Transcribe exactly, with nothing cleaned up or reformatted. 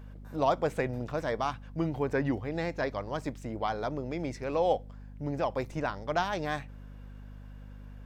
ร้อยเปอร์เซ็นต์มึงเข้าใจป่ะมึงควรจะอยู่ให้แน่ใจก่อนว่าสิบสี่วันแล้วมึงไม่มีเชื้อโรคมึงจะออกไปทีหลังก็ได้ไง